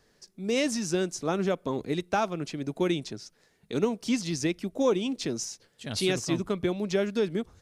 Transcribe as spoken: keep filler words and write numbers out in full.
Meses antes, lá no Japão, ele estava no time do Corinthians. Eu não quis dizer que o Corinthians tinha, tinha sido, sido campeão mundial de dois mil,